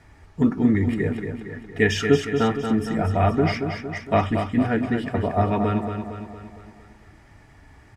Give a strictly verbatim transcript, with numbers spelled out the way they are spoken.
Und umgekehrt. Der Schrift nach sind sie arabisch, sprachlich inhaltlich aber Arabern.